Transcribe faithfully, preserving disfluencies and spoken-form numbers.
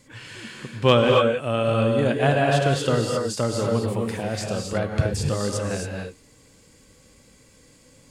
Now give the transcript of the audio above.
But uh, yeah, Ad Astra stars stars a wonderful cast. Uh, Brad Pitt stars as